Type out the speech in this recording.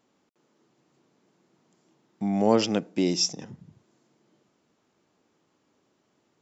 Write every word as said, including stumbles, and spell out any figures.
можно песни